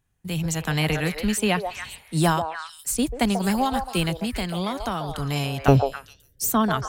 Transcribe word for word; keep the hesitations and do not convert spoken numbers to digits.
Ihmiset on eri rytmisiä. Ja sitten niin kuin me huomattiin, että miten latautuneita sanat